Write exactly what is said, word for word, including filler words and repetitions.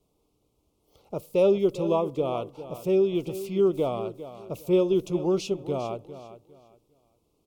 A failure to love God, a failure to fear God, a failure to worship God.